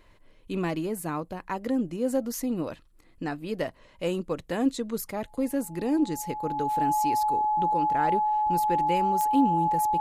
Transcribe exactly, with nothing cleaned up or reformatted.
E Maria exalta a grandeza do Senhor. Na vida, é importante buscar coisas grandes, recordou Francisco. Do contrário, nos perdemos em muitas pequenas